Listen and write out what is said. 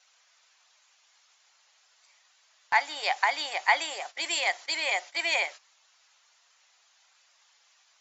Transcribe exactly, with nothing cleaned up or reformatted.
алле алле алле привет привет привет